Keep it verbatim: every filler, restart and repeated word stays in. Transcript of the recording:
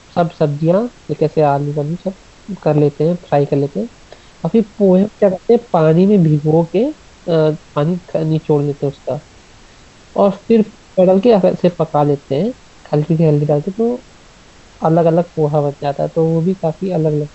सब सब्जियां जैसे आलू वालू सब कर लेते हैं, फ्राई कर लेते हैं। और फिर पोहे क्या करते हैं, पानी में भिगो के अ, पानी ख- निचोड़ देते हैं उसका। और फिर डाल के ऐसे पका लेते हैं, हल्की सी हल्दी डाल के, तो अलग अलग पोहा बन जाता है, तो वो भी काफी अलग लगता